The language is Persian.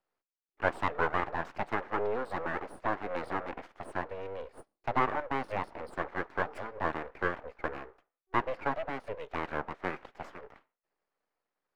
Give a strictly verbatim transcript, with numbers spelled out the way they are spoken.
کسی باور است که تنها نیاز ما اصلاح نظام اقتصادی نیست که در آن بعضی از انسانها تا جان دارند کار میکنند و بیکاری بعضی دیگر را به فقر کشاندند.